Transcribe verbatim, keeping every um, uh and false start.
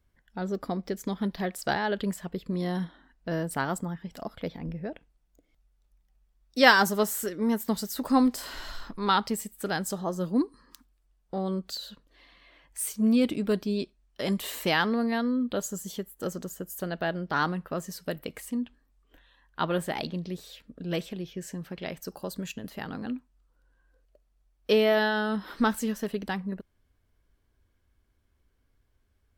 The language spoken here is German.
Also kommt jetzt noch ein Teil zwei, allerdings habe ich mir äh, Sarahs Nachricht auch gleich angehört. Ja, also was jetzt noch dazu kommt, Marty sitzt allein zu Hause rum und sinniert über die Entfernungen, dass er sich jetzt, also dass jetzt seine beiden Damen quasi so weit weg sind, aber dass er eigentlich lächerlich ist im Vergleich zu kosmischen Entfernungen. Er macht sich auch sehr viel Gedanken über